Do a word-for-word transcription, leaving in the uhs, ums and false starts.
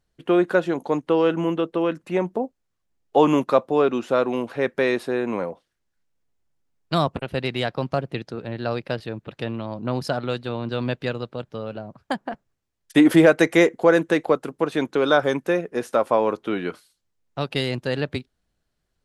tu ubicación con todo el mundo todo el tiempo o nunca poder usar un G P S de nuevo? No, preferiría compartir tu, eh, la ubicación porque no, no usarlo yo, yo me pierdo por todo lado. Sí, fíjate que cuarenta y cuatro por ciento de la gente está a favor tuyo. Ok, entonces le pico.